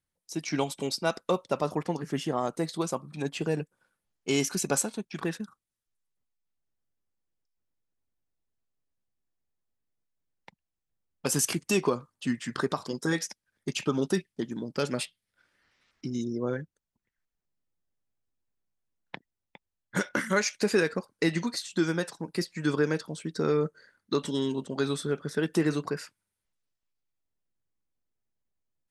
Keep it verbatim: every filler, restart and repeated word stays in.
Tu sais, tu lances ton Snap, hop, tu as pas trop le temps de réfléchir à un texte, ouais, c'est un peu plus naturel. Et est-ce que c'est pas ça, toi, que tu préfères? Bah, c'est scripté, quoi. Tu, tu prépares ton texte et tu peux monter. Il y a du montage, machin. Et ouais, ouais. Ouais, je suis tout à fait d'accord. Et du coup, qu'est-ce que tu devais mettre, qu'est-ce que tu devrais mettre ensuite euh, dans ton, dans ton réseau social préféré, tes réseaux préf?